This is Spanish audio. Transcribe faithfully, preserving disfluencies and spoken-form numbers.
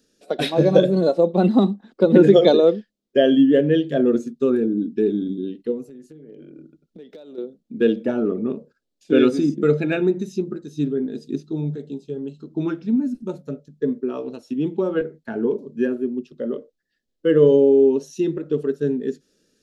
hasta con más ganas de la sopa, ¿no? Cuando hace calor. Te alivian el calorcito del, del ¿cómo se dice? Del, del caldo. Del caldo, ¿no? Sí, pero sí, sí, pero generalmente siempre te sirven, es, es común que aquí en Ciudad de México, como el clima es bastante templado, o sea, si bien puede haber calor, días de mucho calor, pero siempre te ofrecen, es